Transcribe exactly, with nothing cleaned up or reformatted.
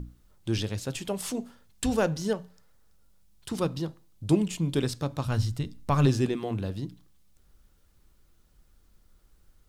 de gérer ça. Tu t'en fous. Tout va bien. Tout va bien. Donc, tu ne te laisses pas parasiter par les éléments de la vie.